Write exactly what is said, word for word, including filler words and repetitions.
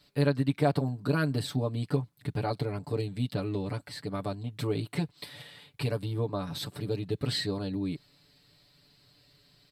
era dedicato a un grande suo amico, che peraltro era ancora in vita allora, che si chiamava Nick Drake, che era vivo ma soffriva di depressione. Lui